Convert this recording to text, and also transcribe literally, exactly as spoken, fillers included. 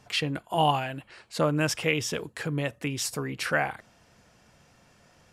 action on. So in this case, it would commit these three tracks.